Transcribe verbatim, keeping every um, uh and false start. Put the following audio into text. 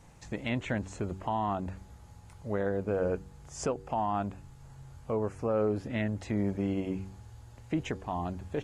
to the entrance to the pond, where the silt pond overflows into the feature pond, fish